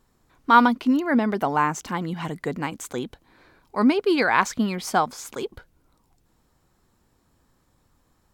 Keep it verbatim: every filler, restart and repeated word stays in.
Mama, can you remember the last time you had a good night's sleep? Or maybe you're asking yourself, sleep?